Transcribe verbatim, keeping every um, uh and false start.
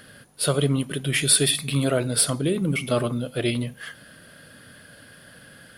Со времени предыдущей сессии Генеральной Ассамблеи на международной арене